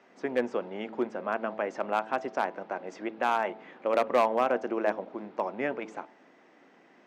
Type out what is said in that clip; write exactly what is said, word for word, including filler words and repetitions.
ซึ่งเงินส่วนนี้คุณสามารถนำไปชำระค่าใช้จ่ายต่างๆในชีวิตได้เรารับรองว่าเราจะดูแลของคุณต่อเนื่องไปอีกสัก